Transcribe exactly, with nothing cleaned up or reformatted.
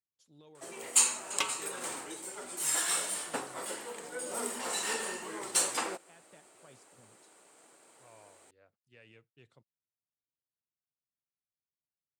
lower. At that price point. Oh yeah, yeah, you're, you're